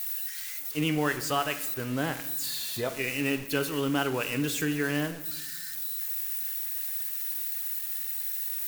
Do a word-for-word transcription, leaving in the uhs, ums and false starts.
any more exotic than that. Yep. And it doesn't really matter what industry you're in.